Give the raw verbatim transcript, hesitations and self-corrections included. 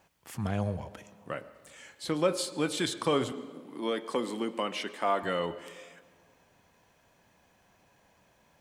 for my own well-being. Right. So let's let's just close like close the loop on Chicago.